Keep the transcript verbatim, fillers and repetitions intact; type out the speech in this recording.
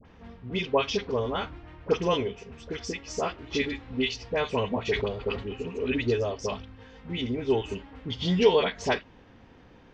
bir bahçe klanına katılamıyorsunuz. kırk sekiz saat içeri geçtikten sonra bahçe klanına katılıyorsunuz. Öyle bir cezası var. Bilginiz olsun. İkinci olarak